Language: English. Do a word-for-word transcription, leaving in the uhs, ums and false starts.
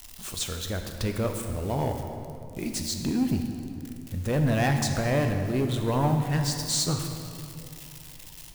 For sir's got to take up for the law. It's his duty. And them that acts bad and lives wrong has to suffer.